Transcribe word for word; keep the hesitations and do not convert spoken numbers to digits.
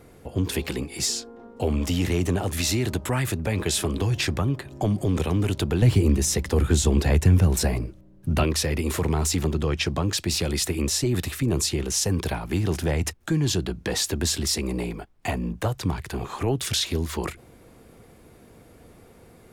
ontwikkeling is. Om die reden adviseren de private bankers van Deutsche Bank om onder andere te beleggen in de sector gezondheid en welzijn. Dankzij de informatie van de Deutsche Bank-specialisten in zeventig financiële centra wereldwijd kunnen ze de beste beslissingen nemen. En dat maakt een groot verschil voor